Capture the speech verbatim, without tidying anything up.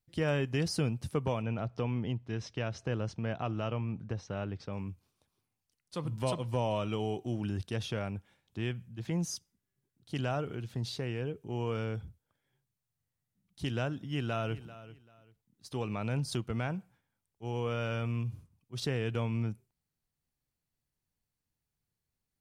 Det är sunt för barnen att de inte ska ställas med alla de, dessa liksom så, va- så... val och olika kön. Det, det finns killar och det finns tjejer och killar gillar Stålmannen, Superman och, och tjejer de